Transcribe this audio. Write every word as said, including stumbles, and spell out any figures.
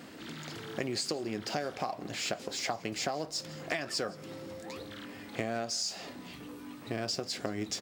And you stole the entire pot when the chef was chopping shallots? Answer! Yes. Yes, that's right.